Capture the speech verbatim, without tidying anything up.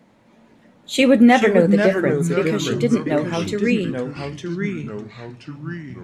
She would never she know would the never difference know the because difference she didn't know how to read.